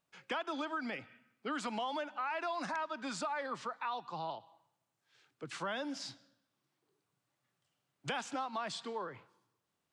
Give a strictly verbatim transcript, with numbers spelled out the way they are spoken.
God delivered me. There was a moment I don't have a desire for alcohol. But friends, that's not my story.